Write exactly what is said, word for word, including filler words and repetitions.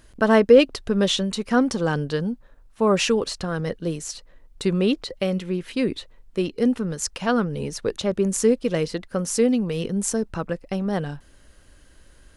but I begged permission to come to London, for a short time at least, to meet and refute the infamous calumnies which had been circulated concerning me in so public a manner.